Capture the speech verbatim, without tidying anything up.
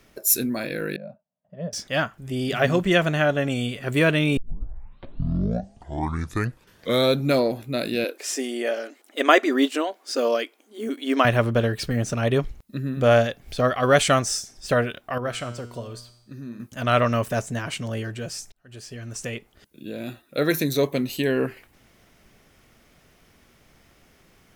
It's in my area. It is. Yeah. The I hope you haven't had any. Have you had any? Or anything? Uh, no, not yet. See, uh, it might be regional, so like you, you might have a better experience than I do. Mm-hmm. But so our, our restaurants started. Our restaurants are closed, mm-hmm. and I don't know if that's nationally or just or just here in the state. Yeah, everything's open here.